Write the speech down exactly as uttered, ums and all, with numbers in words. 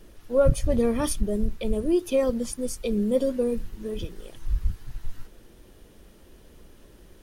Works with her husband in a retail business in Middleburg, Virginia.